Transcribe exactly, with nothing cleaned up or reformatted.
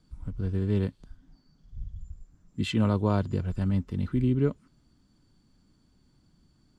come potete vedere vicino alla guardia, praticamente in equilibrio.